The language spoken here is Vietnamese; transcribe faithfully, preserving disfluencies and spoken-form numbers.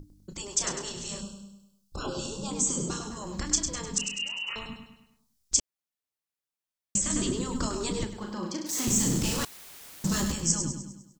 Tình trạng nghỉ việc. Quản lý nhân sự bao gồm các chức năng xác định nhu cầu nhân lực của tổ chức, xây dựng kế hoạch và tuyển dụng.